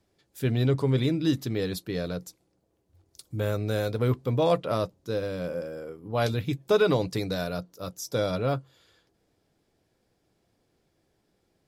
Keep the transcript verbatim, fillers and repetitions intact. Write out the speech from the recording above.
Firmino kom väl in lite mer i spelet. Men eh, det var uppenbart att eh, Wilder hittade någonting där att, att störa